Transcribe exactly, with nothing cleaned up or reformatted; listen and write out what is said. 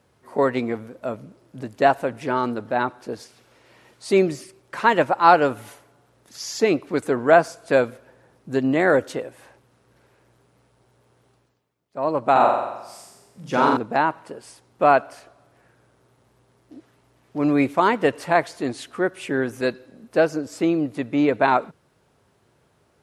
recording of, of the death of John the Baptist seems kind of out of sync with the rest of the narrative. It's all about John the Baptist. But when we find a text in Scripture that doesn't seem to be about